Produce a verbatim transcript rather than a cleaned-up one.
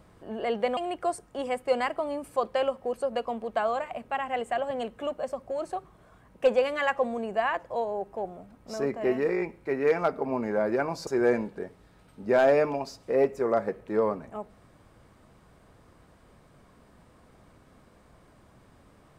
El de técnicos y gestionar con Infotel los cursos de computadora, ¿es para realizarlos en el club esos cursos? ¿Que lleguen a la comunidad o cómo? Me sí, que lleguen, que lleguen a la comunidad. Ya en los accidentes ya hemos hecho las gestiones. Okay.